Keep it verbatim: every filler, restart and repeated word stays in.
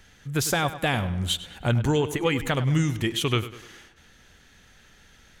the South Downs and brought it, well, you've kind of moved it sort of